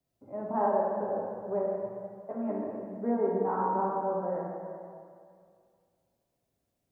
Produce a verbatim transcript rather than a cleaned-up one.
I've had it with, I mean, really not gone over